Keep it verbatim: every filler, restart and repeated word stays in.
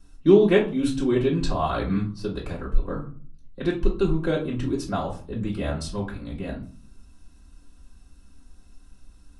"You'll get used to it in time," said the caterpillar, and it put the hookah into its mouth and began smoking again.